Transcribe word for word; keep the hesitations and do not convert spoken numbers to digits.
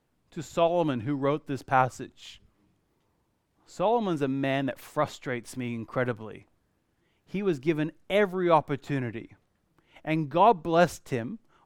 to Solomon, who wrote this passage. Solomon's a man that frustrates me incredibly. He was given every opportunity, and God blessed him